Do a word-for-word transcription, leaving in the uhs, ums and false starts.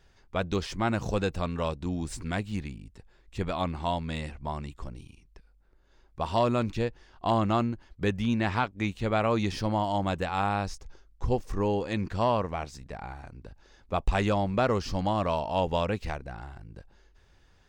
و دشمن خودتان را دوست مگیرید که به آنها مهربانی کنید. و حالان که آنان به دین حقی که برای شما آمده است کفر و انکار ورزیده اند و پیامبر و شما را آواره کرده اند